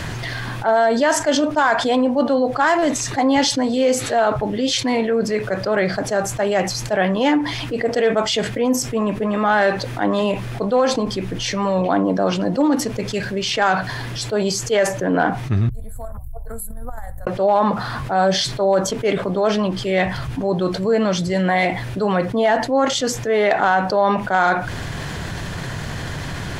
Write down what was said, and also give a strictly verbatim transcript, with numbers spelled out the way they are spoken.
Я скажу так, я не буду лукавить. Конечно, есть публичные люди, которые хотят стоять в стороне и которые вообще, в принципе, не понимают, они художники, почему они должны думать о таких вещах, что естественно. Mm-hmm. И реформа подразумевает о том, что теперь художники будут вынуждены думать не о творчестве, а о том, как